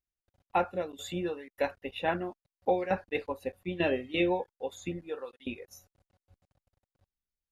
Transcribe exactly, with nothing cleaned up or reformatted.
Ha traducido del castellano obras de Josefina de Diego o Silvio Rodríguez.